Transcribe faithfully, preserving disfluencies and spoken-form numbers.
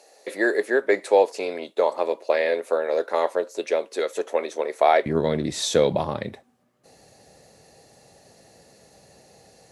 If you're if you're a Big twelve team and you don't have a plan for another conference to jump to after twenty twenty-five, you're going to be so behind.